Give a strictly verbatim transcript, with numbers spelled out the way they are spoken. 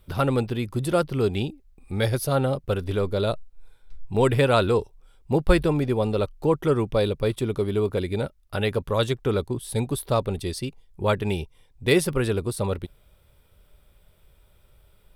ప్రధానమంత్రి గుజరాత్ లోని మెహసానా పరిధిలో గల మోఢేరాలో ముప్పై తొమ్మిది వందల కోట్ల రూపాయల పైచిలుకు విలువ కలిగిన అనేక ప్రాజెక్టులకు శంకుస్థాపన చేసి వాటిని దేశ ప్రజలకు సమర్పి